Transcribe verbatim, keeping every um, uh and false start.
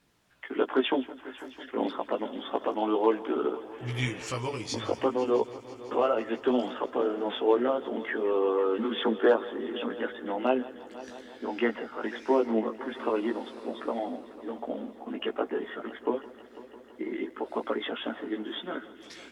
que la pression. Parce que là, on sera pas dans, on sera pas dans le rôle de... Du favori, c'est on sera pas dans le... Voilà, exactement, on sera pas dans ce rôle-là. Donc, euh, nous, si on perd, c'est, j'ai envie de dire, c'est normal. Si on gagne, ça sera l'exploit. Nous, on va plus travailler dans ce sens-là, en disant qu'on, qu'on est capable d'aller faire l'exploit. Et pourquoi pas aller chercher un seizième de finale.